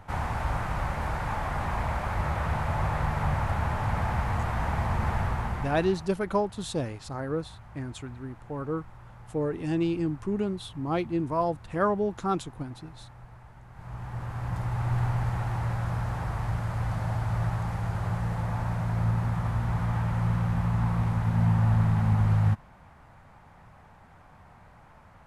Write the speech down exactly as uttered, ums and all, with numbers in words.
"That is difficult to say, Cyrus," answered the reporter, "for any imprudence might involve terrible consequences."